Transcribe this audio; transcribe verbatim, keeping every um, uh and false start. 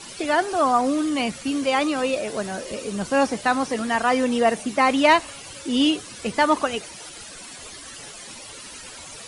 Llegando a un eh, fin de año, hoy, eh, bueno, eh, nosotros estamos en una radio universitaria y estamos conectados.